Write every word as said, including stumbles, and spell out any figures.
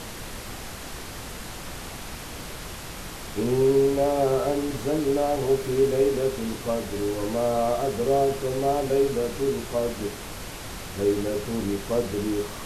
إنا أنزلناه في ليلة القدر وما أدراك ما ليلة القدر ليلة القدر